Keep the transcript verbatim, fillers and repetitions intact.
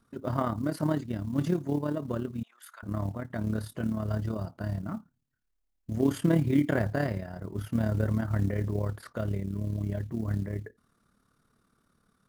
हाँ, मैं समझ गया। मुझे वो वाला बल्ब यूज़ करना होगा, टंगस्टन वाला जो आता है ना, वो उसमें हीट रहता है यार, उसमें अगर मैं हंड्रेड वॉट्स का ले लूँ या टू हंड्रेड।